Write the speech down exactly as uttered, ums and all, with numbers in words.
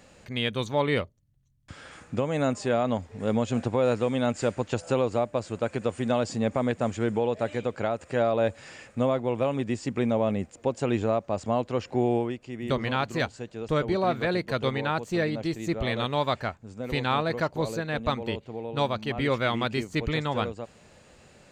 nije dozvolio. Dominancia, áno, môžem to povedať, dominancia počas celého zápasu. Takéto finále si nepamätám, že by bolo takéto krátke, ale Novák bol veľmi disciplinovaný po celý zápas. Mal trošku výkyvy. Dominacija. To je bila velika dominacija i disciplina Novaka. Finale kakvo se ne pamti. Novak je bio veoma disciplinovan.